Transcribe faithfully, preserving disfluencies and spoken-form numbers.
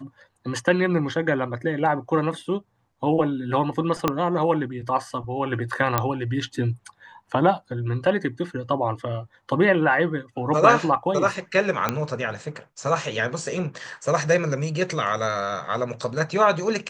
مستني من المشجع لما تلاقي لاعب الكوره نفسه هو اللي هو المفروض مثلا الاعلى هو اللي بيتعصب، هو اللي بيتخانق، هو اللي بيشتم. فلا المنتاليتي بتفرق طبعا، فطبيعي اللعيب في اوروبا يطلع صلاح كويس. صلاح اتكلم عن النقطه دي على فكره. صلاح يعني بص ايه، صلاح دايما لما يجي يطلع على على مقابلات يقعد يقول لك